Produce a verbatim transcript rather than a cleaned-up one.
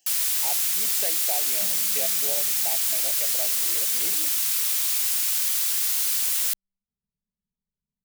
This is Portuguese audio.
A pizza italiana, você achou ela de fato melhor que a brasileira mesmo?